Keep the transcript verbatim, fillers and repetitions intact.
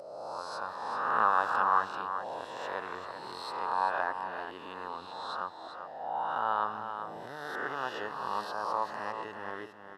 So, you know, lifetime warranty. Gotta do, take them all back and I give you new ones. So, um, pretty much it. Once that's all connected and everything.